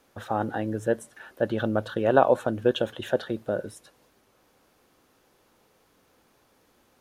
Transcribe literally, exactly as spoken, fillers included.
Verfahren eingesetzt, da deren materieller Aufwand wirtschaftlich vertretbar ist.